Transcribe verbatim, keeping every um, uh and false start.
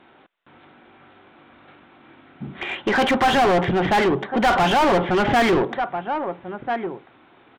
И хочу пожаловаться на салют. Куда пожаловаться на салют? Куда пожаловаться на салют?